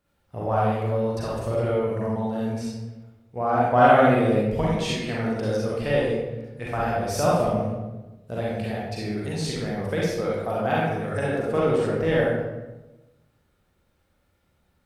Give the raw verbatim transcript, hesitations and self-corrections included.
a wide angle, telephoto, normal lens. Why, why do I need a point and shoot camera that does okay if I have a cell phone that I can connect to Instagram or Facebook automatically or edit the photos right there?